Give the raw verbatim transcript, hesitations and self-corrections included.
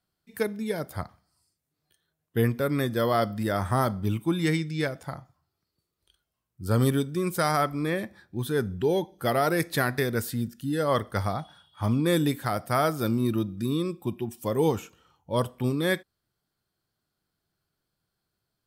कर दिया था? पेंटर ने जवाब दिया, हाँ बिल्कुल यही दिया था। ज़मीरुद्दीन साहब ने उसे दो करारे चांटे रसीद किए और कहा, हमने लिखा था ज़मीरुद्दीन कुतुब फरोश और तूने